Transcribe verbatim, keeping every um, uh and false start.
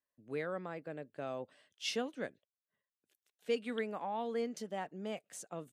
Where am I going to go? Children, figuring all into that mix of